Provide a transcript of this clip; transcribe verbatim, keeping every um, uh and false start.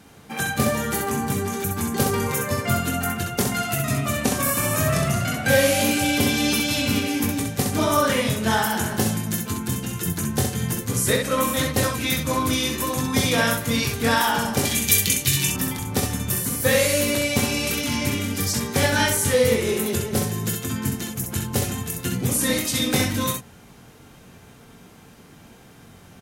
Você prometeu que comigo ia ficar, fez renascer um sentimento